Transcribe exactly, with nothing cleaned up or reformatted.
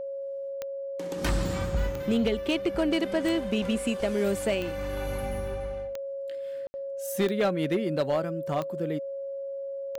நீங்கள் கேட்டுக்கொண்டிருப்பது பிபிசி தமிழோசை. சிரியா மீது இந்த வாரம் தாக்குதலை